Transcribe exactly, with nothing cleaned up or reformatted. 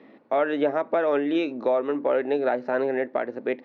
और यहाँ पर only government polytechnic Rajasthan candidate participate